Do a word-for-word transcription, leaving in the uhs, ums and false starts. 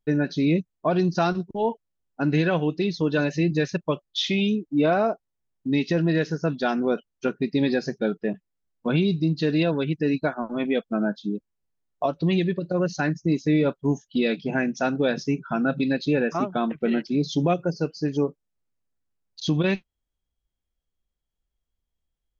लेना चाहिए और इंसान को अंधेरा होते ही सो जाना चाहिए, जैसे पक्षी या नेचर में जैसे सब जानवर प्रकृति में जैसे करते हैं। वही दिनचर्या वही तरीका हमें भी अपनाना चाहिए। और तुम्हें ये भी पता होगा साइंस ने इसे भी अप्रूव किया है कि हाँ इंसान को ऐसे ही खाना पीना चाहिए और ऐसे हाँ ही काम करना डेफिनेटली। चाहिए। सुबह का सबसे जो सुबह